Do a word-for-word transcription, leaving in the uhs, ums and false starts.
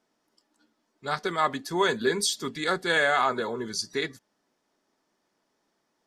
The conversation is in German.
Nach dem Abitur in Linz studierte er an der Universität